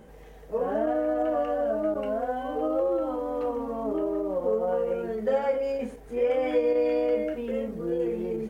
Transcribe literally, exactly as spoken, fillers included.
Ой, да ли степи были